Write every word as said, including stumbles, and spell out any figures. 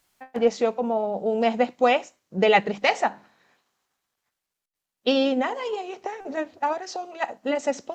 falleció como un mes después de la tristeza. Y nada, y ahí están, ahora son la, las esposas